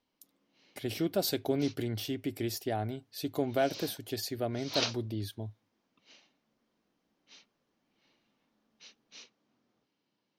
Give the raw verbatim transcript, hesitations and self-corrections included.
Cresciuta secondo i principi cristiani, si converte successivamente al buddismo.